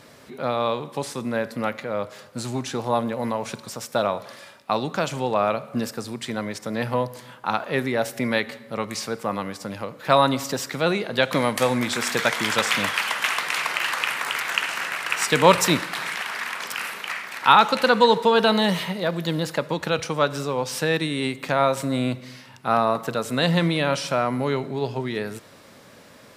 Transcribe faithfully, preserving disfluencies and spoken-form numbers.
Posledné tu zvúčil hlavne on, o všetko sa staral. A Lukáš Volár dneska zvučí namiesto neho a Elias Timek robí svetla namiesto neho. Chalani, ste skvelí a ďakujem vám veľmi, že ste takí úžasní. Ste borci. A ako teda bolo povedané, ja budem dneska pokračovať zo sérii kázni a teda z Nehemiáša. Mojou úlohou je